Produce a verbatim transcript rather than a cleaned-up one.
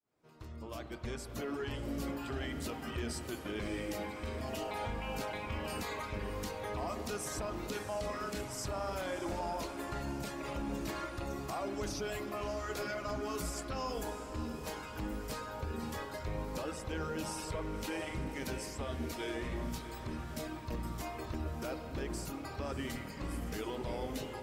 Like a despairing dreams of yesterday. On the Sunday morning sidewalk, I'm wishing the Lord that I was stoned, 'cause there is something in a Sunday that makes somebody feel alone.